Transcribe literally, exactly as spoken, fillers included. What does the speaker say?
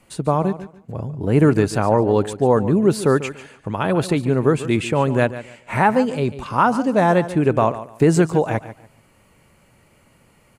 about it? Well, later this hour, we'll explore new research from Iowa State University showing that having a positive attitude about physical activity